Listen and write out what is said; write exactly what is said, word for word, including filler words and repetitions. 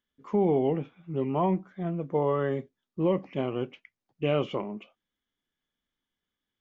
Cooled, the monk and the boy looked at it, dazzled.